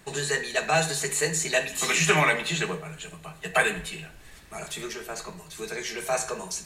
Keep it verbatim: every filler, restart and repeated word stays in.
Deux amis, la base de cette scène, c'est l'amitié. Ah bah justement, l'amitié, je la vois pas, là, je la vois pas. Il n'y a pas d'amitié, là. Alors, tu veux que je le fasse comment? Tu voudrais que je le fasse comment?